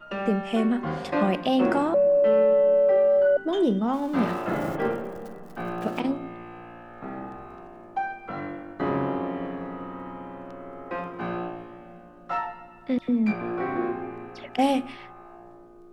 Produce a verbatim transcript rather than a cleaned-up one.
Tìm thêm á, Hội An có món gì ngon không nhỉ? Đồ ăn. Ừ. Ê,